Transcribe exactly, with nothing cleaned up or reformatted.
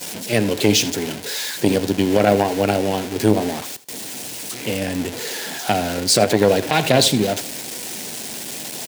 and location freedom, being able to do what I want, when I want, with who I want. And uh, so I figure like podcasts, you have